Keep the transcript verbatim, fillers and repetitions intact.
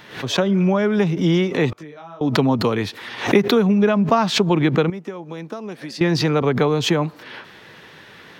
Ya inmuebles y este, automotores. Esto es un gran paso porque permite aumentar la eficiencia en la recaudación.